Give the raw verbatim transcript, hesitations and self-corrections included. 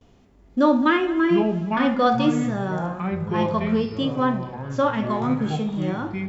No, mine, mine, I got this, uh, I got creative one. So I got one question here.